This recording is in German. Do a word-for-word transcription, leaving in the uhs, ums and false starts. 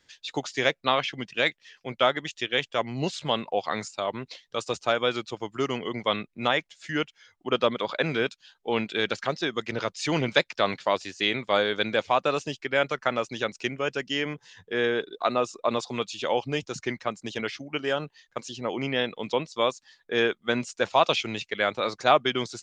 Ich gucke es direkt nach, ich schaue mir direkt und da gebe ich dir recht, da muss man auch Angst haben, dass das teilweise zur Verblödung irgendwann neigt, führt oder damit auch endet und äh, das kannst du über Generationen hinweg dann quasi sehen, weil wenn der Vater das nicht gelernt hat, kann das nicht ans Kind weitergeben, äh, anders, andersrum natürlich auch nicht, das Kind kann es nicht in der Schule lernen, kann es nicht in der Uni lernen und sonst was, äh, wenn es der Vater schon nicht gelernt hat, also klar, Bildungssystem